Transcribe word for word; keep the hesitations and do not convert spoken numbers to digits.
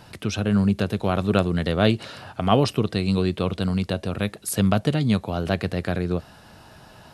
Iktusaren unitateko arduradun ere bai, hamabost urte egingo ditu aurten unitate horrek, zenbaterainoko aldaketa ekarri du?